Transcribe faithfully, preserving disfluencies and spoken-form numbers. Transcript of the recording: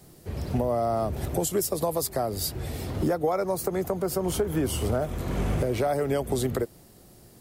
Uma, construir essas novas casas. E agora nós também estamos pensando nos serviços, né? É, já a reunião com os empresários.